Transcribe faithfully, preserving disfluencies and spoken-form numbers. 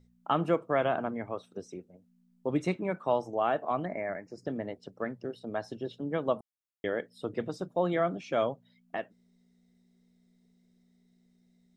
I'm Joe Peretta, and I'm your host for this evening. We'll be taking your calls live on the air in just a minute to bring through some messages from your loved spirit. So give us a call here on the show at